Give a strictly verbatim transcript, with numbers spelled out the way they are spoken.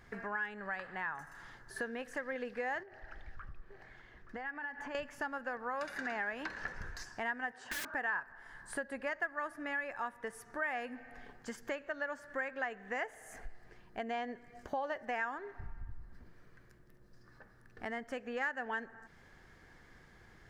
brine right now. So mix it really good. Then I'm gonna take some of the rosemary and I'm gonna chop it up. So to get the rosemary off the sprig, just take the little sprig like this and then pull it down. And then take the other one